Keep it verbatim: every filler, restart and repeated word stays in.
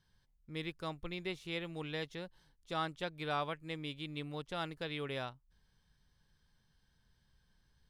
मेरी कंपनी दे शेयर मुल्लै च चानचक्क गिरावट ने मिगी निम्मो-झान करी ओड़ेआ।